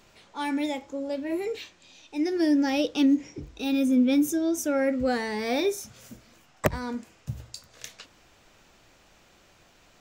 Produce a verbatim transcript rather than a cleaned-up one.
armor that glittered in the moonlight, and, and his invincible sword was um,